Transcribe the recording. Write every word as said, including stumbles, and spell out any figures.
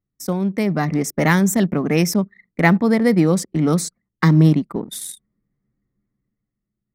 Sonte, Barrio Esperanza, El Progreso, Gran Poder de Dios y Los Américos.